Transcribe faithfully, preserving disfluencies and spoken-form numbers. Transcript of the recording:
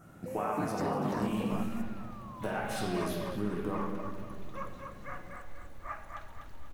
Wow, that's a lot of clean. That actually is really good.